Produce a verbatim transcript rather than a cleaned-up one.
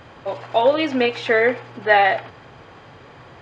Always make sure that